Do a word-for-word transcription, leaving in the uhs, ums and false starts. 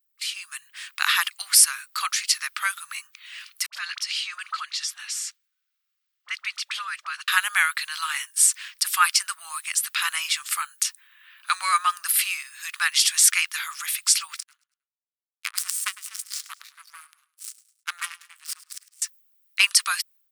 human, but had also, contrary to their programming, developed a human consciousness. They'd been deployed by the Pan-American Alliance to fight in the war against the Pan-Asian Front, and were among the few who'd managed to escape the horrific slaughter. It was the senseless destruction of romance and military resources, aimed to both